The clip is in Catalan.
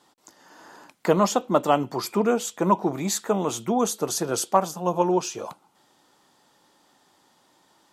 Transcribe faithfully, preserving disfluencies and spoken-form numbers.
Que no s'admetran postures que no cobrisquen les dues terceres parts de l'avaluació.